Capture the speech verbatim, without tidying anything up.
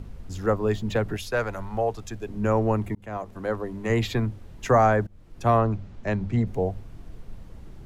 This is Revelation chapter seven, a multitude that no one can count, from every nation, tribe, tongue, and people.